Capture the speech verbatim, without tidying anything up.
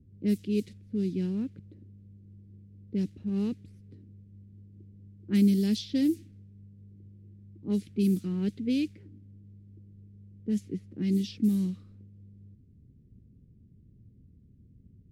Er geht zur Jagd. Der Papst. Eine Lasche auf dem Radweg. Das ist eine Schmach.